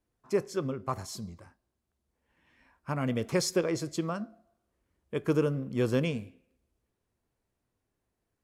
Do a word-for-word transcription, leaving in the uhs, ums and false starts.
박제점을 받았습니다. 하나님의 테스트가 있었지만 그들은 여전히